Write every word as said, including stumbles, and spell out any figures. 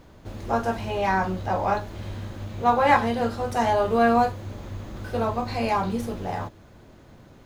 เราจะพยายามแต่ว่าเราก็อยากให้เธอเข้าใจเราด้วยว่าคือเราก็พยายามที่สุดแล้ว